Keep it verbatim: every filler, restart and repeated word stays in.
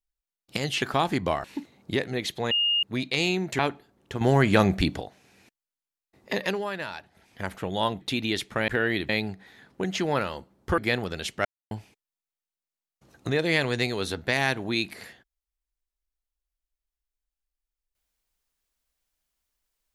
and a coffee bar. Yet me explain, we aim to out to more young people. And, and why not? After a long, tedious period of paying, wouldn't you want to purr again with an espresso? On the other hand, we think it was a bad week